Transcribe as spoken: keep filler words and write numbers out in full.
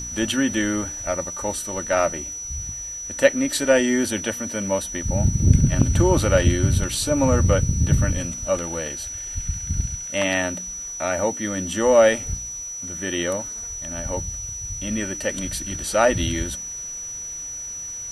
didgeridoo out of a coastal agave. The techniques that I use are different than most people, and the tools that I use are similar but different in other ways. And I hope you enjoy the video, and I hope any of the techniques that you decide to use